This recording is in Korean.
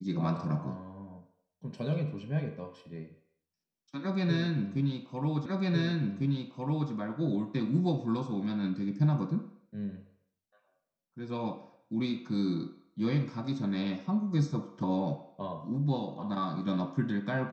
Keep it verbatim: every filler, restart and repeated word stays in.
기계가 많더라고요. 아. 그럼 저녁엔 조심해야겠다 확실히. 그 저녁에는 괜히 걸어오지 음. 저녁에는 괜히 걸어오지 말고 올 때 우버 불러서 오면은 되게 편하거든. 음. 그래서 우리 그 여행 가기 전에 한국에서부터 어. 우버나 이런 어플들 깔고